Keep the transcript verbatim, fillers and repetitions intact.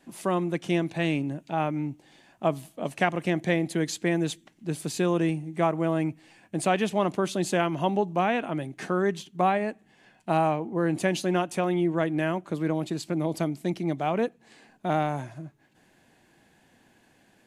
from the campaign um, of, of Capital Campaign to expand this, this facility, God willing. And so I just want to personally say I'm humbled by it. I'm encouraged by it. Uh, we're intentionally not telling you right now because we don't want you to spend the whole time thinking about it. Uh,